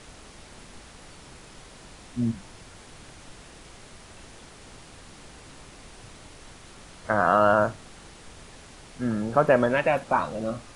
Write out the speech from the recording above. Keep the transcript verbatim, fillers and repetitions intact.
อืมอ่าอืมเข้าใจมันน่าจะต่างกันเนาะ